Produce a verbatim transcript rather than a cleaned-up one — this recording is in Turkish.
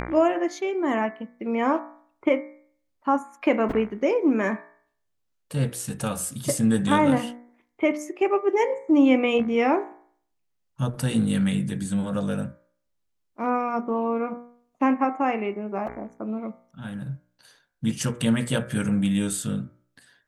Bu arada şey merak ettim ya. Te tas kebabıydı değil mi? Tepsi, tas ikisinde diyorlar. Aynen. Tepsi kebabı neresinin yemeğiydi ya? Hatay'ın yemeğiydi bizim oraların. Aa, doğru. Sen Hataylıydın zaten sanırım. Aynen. Birçok yemek yapıyorum biliyorsun.